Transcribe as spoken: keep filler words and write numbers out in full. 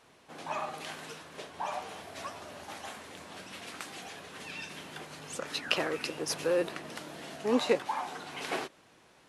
Such a character, this bird, isn't she?